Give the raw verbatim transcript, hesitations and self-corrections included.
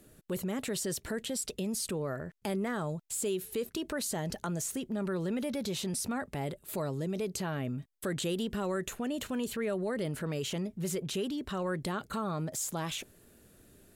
with mattresses purchased in-store. And now, save fifty percent on the Sleep Number Limited Edition Smart Bed for a limited time. For J D Power twenty twenty-three award information, visit j d power dot com slash